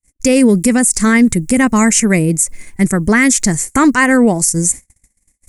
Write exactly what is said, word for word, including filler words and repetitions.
Day will give us time to get up our charades, and for Blanche to thump at her waltzes.